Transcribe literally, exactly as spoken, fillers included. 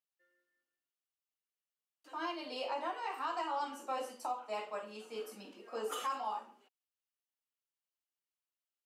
Finally, I don't know how the hell I'm supposed to top that, what he said to me, because come on.